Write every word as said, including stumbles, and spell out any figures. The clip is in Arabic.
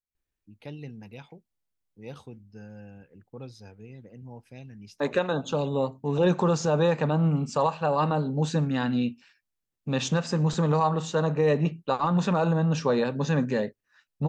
يكلل نجاحه وياخد آه، الكرة الذهبية، لأن هو فعلا يستحق. هيكمل ان شاء الله. وغير الكرة الذهبية كمان، صلاح لو عمل موسم يعني مش نفس الموسم اللي هو عامله السنة الجاية دي، لو عمل موسم اقل منه شوية الموسم الجاي،